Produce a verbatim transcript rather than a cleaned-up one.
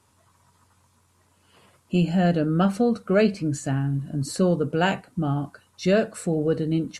He heard a muffled grating sound and saw the black mark jerk forward an inch